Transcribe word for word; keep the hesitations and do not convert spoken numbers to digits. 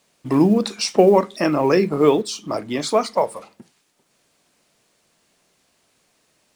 Bloed, spoar en in lege huls, mar gjin slachtoffer.